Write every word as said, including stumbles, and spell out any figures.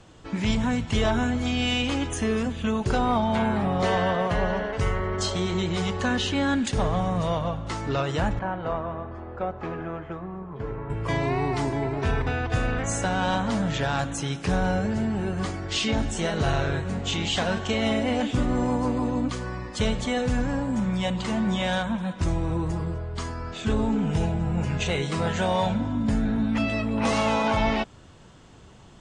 Vì hai tia ý chữ lưu cao chỉ ta xiên trò lo ya ta lo có từ lu lu cu xa ra chỉ cỡ xiết chia lỡ chỉ sợ kẻ lu che che nhận thiên nhà tu lu mù che yêu rong